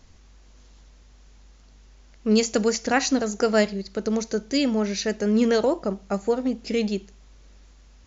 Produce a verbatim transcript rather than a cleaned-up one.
Мне с тобой страшно разговаривать, потому что ты можешь это ненароком оформить кредит.